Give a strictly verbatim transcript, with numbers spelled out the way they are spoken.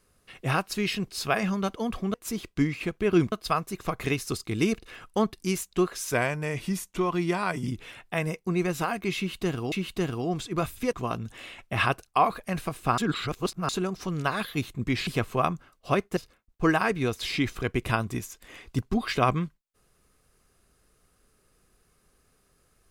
Er hat zwischen zweihundert und hundertzig Bücher berühmt, hundertzwanzig vor Christus gelebt und ist durch seine Historiae, eine Universalgeschichte Roms, über vier geworden. Er hat auch ein Verfahren zur von Nachrichten beschicher Form, heute Polybius-Chiffre bekannt ist. Die Buchstaben